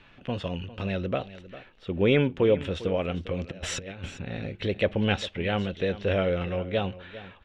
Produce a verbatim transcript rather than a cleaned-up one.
på en sån paneldebatt, så gå in på jobbfestivalen punkt se, klicka på mässprogrammet, det är till höger om loggan,